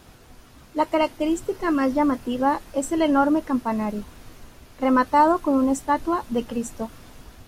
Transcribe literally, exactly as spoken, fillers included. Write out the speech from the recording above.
La característica más llamativa es el enorme campanario, rematado con una estatua de Cristo.